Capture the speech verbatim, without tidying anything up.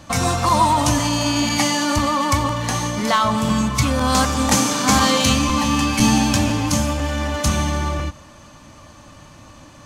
Cô liêu lòng chợt thấy